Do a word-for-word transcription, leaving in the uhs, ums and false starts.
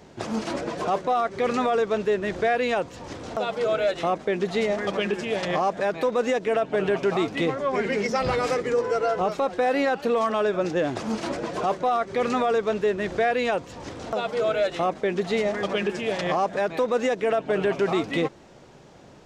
ਆਪਾਂ ਆਕੜਨ ਵਾਲੇ ਬੰਦੇ ਨਹੀਂ, ਪੈਰੀ ਹੱਥ आप पिंड च ही हैं, पिंड च ही हैं। आप इतो वधिया केड़ा पिंड ढुढीक के किसान लगातार विरोध कर रहा है। आप पैरी हथ लाने वाले बंदे हैं, आप आकड़न वाले बंदे नहीं, पैरी हथ आप पिंड च ही हैं, पिंड च ही हैं। आप इतो वधिया केड़ा पिंड ढुढीक के